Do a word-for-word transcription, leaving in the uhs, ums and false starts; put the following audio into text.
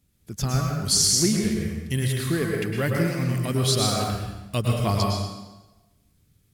The time was sleeping in his crib directly on the other side of the closet.